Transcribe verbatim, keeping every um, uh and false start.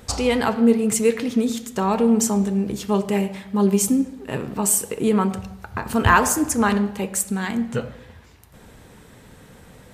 Aber mir ging es wirklich nicht darum, sondern ich wollte mal wissen, was jemand von außen zu meinem Text meint. Ja.